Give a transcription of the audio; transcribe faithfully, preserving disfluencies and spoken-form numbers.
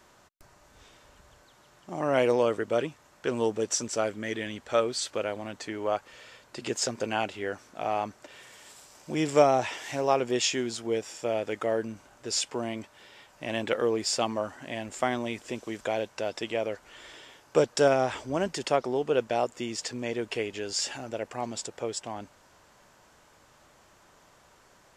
Alright, hello everybody. Been a little bit since I've made any posts, but I wanted to uh, to get something out here. Um, we've uh, had a lot of issues with uh, the garden this spring and into early summer, and finally think we've got it uh, together. But uh, wanted to talk a little bit about these tomato cages uh, that I promised to post on.